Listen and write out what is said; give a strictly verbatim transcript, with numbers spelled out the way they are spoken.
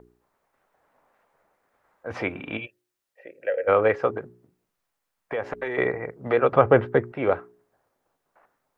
Sí, sí, la verdad de eso te, te hace ver otra perspectiva.